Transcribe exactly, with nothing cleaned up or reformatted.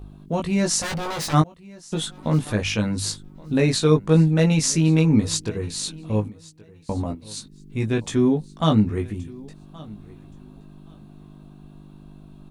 What he has said in his humble confessions lays open many seeming mysteries of romance, hitherto unrevealed.